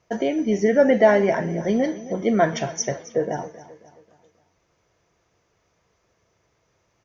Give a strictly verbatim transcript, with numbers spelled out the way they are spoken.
Außerdem die Silbermedaille an den Ringen und im Mannschaftswettbewerb.